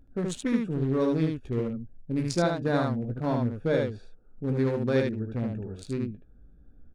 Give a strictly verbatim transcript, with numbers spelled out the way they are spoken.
Her speech was a relief to him, and he sat down with a calmer face when the old lady returned to her seat.